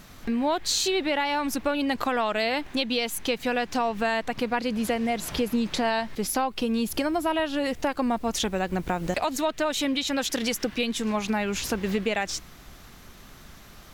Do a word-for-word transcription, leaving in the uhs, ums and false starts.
Młodsi wybierają zupełnie inne kolory, niebieskie, fioletowe, takie bardziej designerskie, znicze, wysokie, niskie, no to zależy kto jaką ma potrzebę tak naprawdę. Od złotego osiemdziesiąt do czterdziestu pięciu można już sobie wybierać.